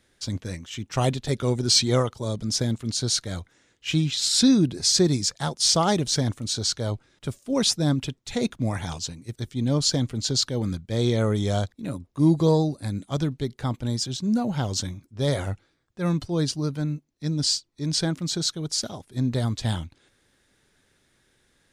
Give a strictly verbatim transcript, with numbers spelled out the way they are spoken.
things. She tried to take over the Sierra Club in San Francisco. She sued cities outside of San Francisco to force them to take more housing. If, if you know San Francisco and the Bay Area, you know, Google and other big companies, there's no housing there. Their employees live in, in, the, in San Francisco itself, in downtown.